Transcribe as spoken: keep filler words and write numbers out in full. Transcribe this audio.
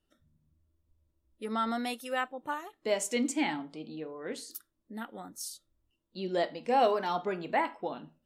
Your mama make you apple pie? Best in town, did yours? Not once. You let me go and I'll bring you back one.